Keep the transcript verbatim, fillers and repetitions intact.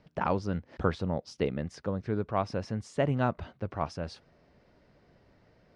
thousand personal statements going through the process and setting up the process.